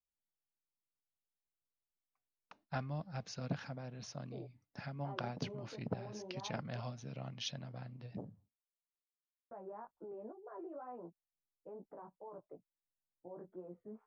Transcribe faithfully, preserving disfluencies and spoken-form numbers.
اما ابزار خبررسانی همانقدر مفید است که جمع حاضران شنونده. allá menos mal iba en, en transporte, porque eso es